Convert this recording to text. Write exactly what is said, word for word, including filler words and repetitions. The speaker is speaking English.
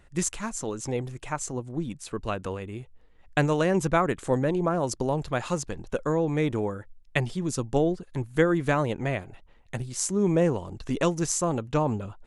"This castle is named the Castle of Weeds," replied the lady, "and the lands about it for many miles belong to my husband, the Earl Mador, and he was a bold and very valiant man, and he slew Maelond, the eldest son of Domna,